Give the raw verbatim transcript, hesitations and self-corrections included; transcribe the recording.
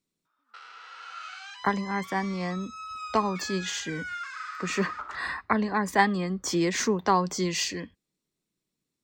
二零二三年倒计时，不是，二零二三年结束倒计时。